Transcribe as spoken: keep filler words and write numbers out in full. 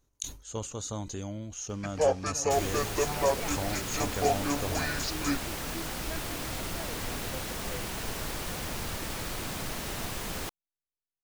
cent soixante et onze chemin de Massaguet, trente, cent quarante Cornas.